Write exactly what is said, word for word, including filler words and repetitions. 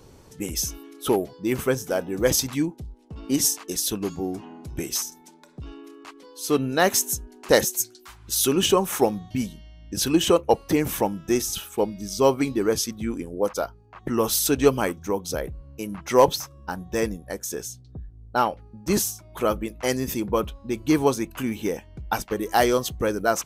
base. So the inference is that the residue is a soluble base. So next test, the solution from B, the solution obtained from this from dissolving the residue in water plus sodium hydroxide in drops and then in excess. Now this could have been anything, but they gave us a clue here as per the ion spread, that's